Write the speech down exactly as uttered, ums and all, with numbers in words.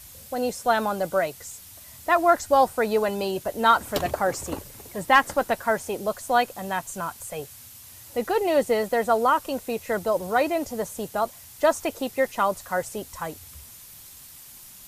when you slam on the brakes. That works well for you and me, but not for the car seat, because that's what the car seat looks like, and that's not safe. The good news is there's a locking feature built right into the seatbelt just to keep your child's car seat tight.